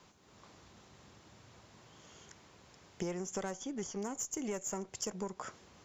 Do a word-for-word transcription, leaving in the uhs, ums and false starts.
первенство россии до семнадцати лет санкт петербург